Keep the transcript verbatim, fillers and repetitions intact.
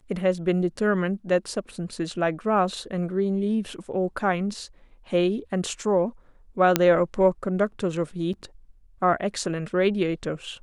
It has been determined that substances like grass and green leaves of all kinds, hay and straw, while they are poor conductors of heat, are excellent radiators.